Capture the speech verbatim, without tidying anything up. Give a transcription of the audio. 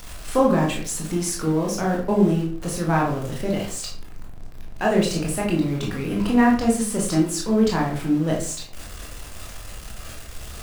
Full graduates of these schools are only the survival of the fittest. Others take a secondary degree and can act as assistants or retire from the list.